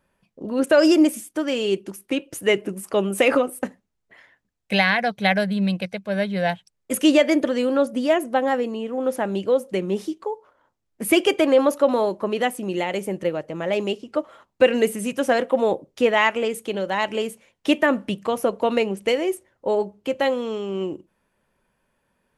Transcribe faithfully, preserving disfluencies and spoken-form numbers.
Gusta, oye, necesito de tus tips, de tus consejos. Claro, claro, dime en qué te puedo ayudar. Es que ya dentro de unos días van a venir unos amigos de México. Sé que tenemos como comidas similares entre Guatemala y México, pero necesito saber cómo qué darles, qué no darles, qué tan picoso comen ustedes o qué tan